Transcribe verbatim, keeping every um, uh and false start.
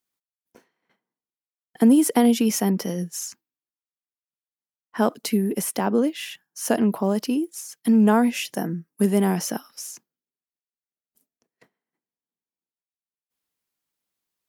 And these energy centers help to establish certain qualities and nourish them within ourselves.